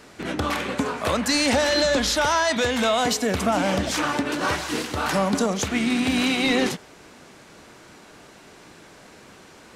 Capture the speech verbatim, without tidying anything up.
Und die helle Scheibe leuchtet weit, kommt und spielt.